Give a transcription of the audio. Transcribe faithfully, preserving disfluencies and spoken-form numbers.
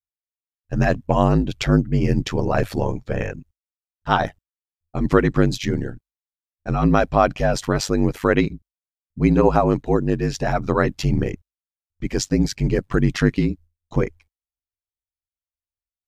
And that bond turned me into a lifelong fan. Hi, I'm Freddie Prinze Junior, and on my podcast, Wrestling with Freddie, we know how important it is to have the right teammate, because things can get pretty tricky quick.